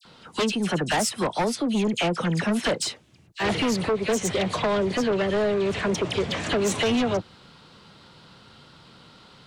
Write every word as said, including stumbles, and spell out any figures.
Waiting for the bus will also be an aircon comfort. I feel good because it's aircon, because the weather will come to it. So we stay here.